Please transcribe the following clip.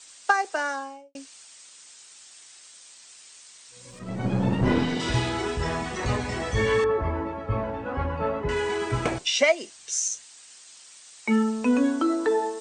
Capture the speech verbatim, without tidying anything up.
拜拜。Shapes.